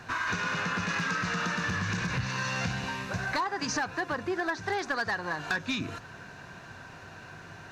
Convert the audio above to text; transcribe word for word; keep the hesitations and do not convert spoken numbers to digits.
Cada dissabte a partir de les tres de la tarda. Aquí,